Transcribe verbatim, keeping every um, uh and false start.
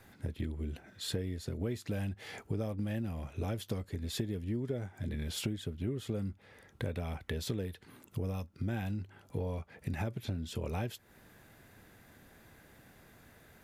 that you will say is a wasteland without men or livestock in the city of Judah and in the streets of Jerusalem that are desolate, without man or inhabitants or livestock.